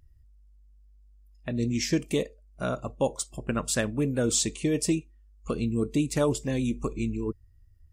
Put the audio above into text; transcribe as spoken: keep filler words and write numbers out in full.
And then you should get uh, a box popping up saying Windows Security. Put in your details. Now you put in your